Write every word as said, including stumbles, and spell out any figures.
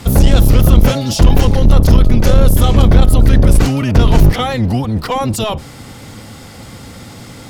Jetzt wird's empfinden, stumpf und unterdrückend ist, aber wer zum Fick bist du, die darauf keinen guten Konter